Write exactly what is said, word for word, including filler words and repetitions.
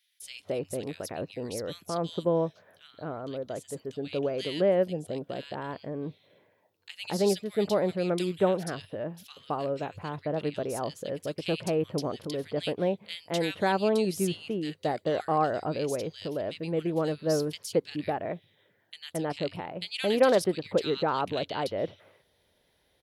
say things like I was being irresponsible, um, or like this isn't the way to live and things like that. And I think it's just important to remember you don't have to follow that path that everybody else is. Like, it's okay to want to live differently. And traveling, you do see that there are other ways to live, and maybe one of those fits you better. And that's okay. And you don't have to just quit your job like I did.